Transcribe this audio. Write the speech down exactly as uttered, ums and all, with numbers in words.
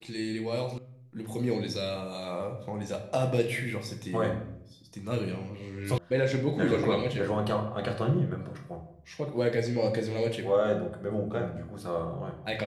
Les, les Warriors, le premier, on les a, enfin, on les a abattus. Genre, c'était Ouais. c'était une dinguerie, hein. Je- je- Mais il a joué beaucoup, Il a il a joué joué la quoi? Il a moitié, je joué un crois. quart, un quart temps et demi, même pas, je crois. Je crois que, ouais, quasiment, quasiment la moitié, quoi. Ouais, donc, mais bon, quand même, du coup, ça. Ouais. Avec